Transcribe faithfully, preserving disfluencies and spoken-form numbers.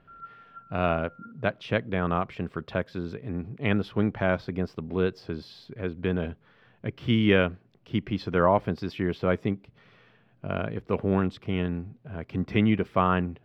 Uh, that check down option for Texas and, and the swing pass against the blitz has has been a a key uh, key piece of their offense this year. So I think uh, if the Horns can uh, continue to find